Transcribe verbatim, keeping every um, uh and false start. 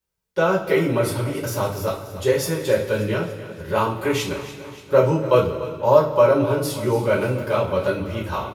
تا کئی مذہبی اساتذہ جیسے چیتنیا، رام کرشن، پربھو پد اور پرمہنس یوگانند کا وطن بھی تھا۔